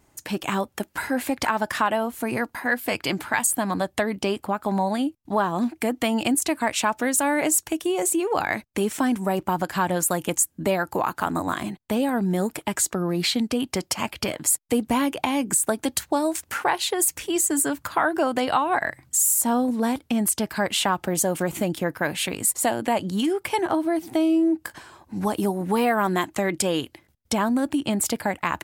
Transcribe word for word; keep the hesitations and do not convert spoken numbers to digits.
Pick out the perfect avocado for your perfect impress them on the third date guacamole? Well, good thing Instacart shoppers are as picky as you are. They find ripe avocados like it's their guac on the line. They are milk expiration date detectives. They bag eggs like the twelve precious pieces of cargo they are. So let Instacart shoppers overthink your groceries so that you can overthink what you'll wear on that third date. Download the Instacart app